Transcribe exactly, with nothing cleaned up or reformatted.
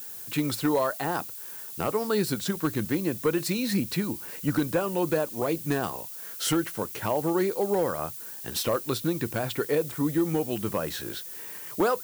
Through our app. Not only is it super convenient, but it's easy too. You can download that right now. Search for Calvary Aurora and start listening to Pastor Ed through your mobile devices. Well,